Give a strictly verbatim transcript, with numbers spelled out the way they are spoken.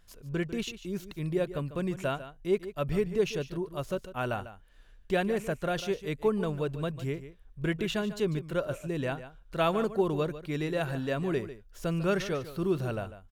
British east India कंपनीचा एक अभेद्य शत्रू असत आला, त्याने सतराशे एकोणनव्वद मध्ये ब्रिटिशांचे मित्र असलेल्या त्रावणकोरवर केलेल्या हल्ल्यामुळे संघर्ष सुरू झाला.